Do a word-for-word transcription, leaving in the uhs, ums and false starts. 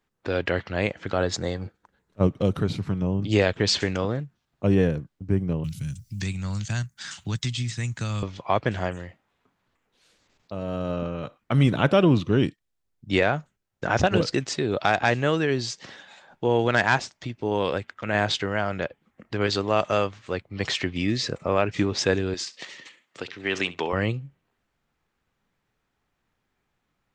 the Dark Knight. I forgot his name. Uh, uh, Christopher Nolan. Yeah, Christopher Nolan. Oh yeah, big Nolan fan. Big Nolan fan. What did you think of Oppenheimer? Uh, I mean, I thought it was great. Yeah, I thought it was What? good too. I I know there's well, when I asked people, like when I asked around, uh, there was a lot of like mixed reviews. A lot of people said it was like really boring.